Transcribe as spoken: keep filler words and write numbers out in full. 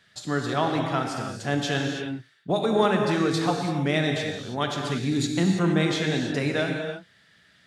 customers, they all need constant attention. What we want to do is help you manage it. We want you to use information and data